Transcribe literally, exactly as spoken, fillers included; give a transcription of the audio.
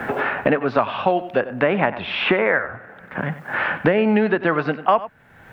And it was a hope that they had to share. Okay? They knew that there was an up